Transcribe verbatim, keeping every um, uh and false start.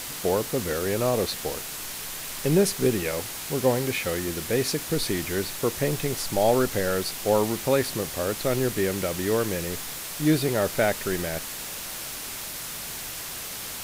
for Bavarian Autosport. In this video, we're going to show you the basic procedures for painting small repairs or replacement parts on your B M W or Mini using our factory mat.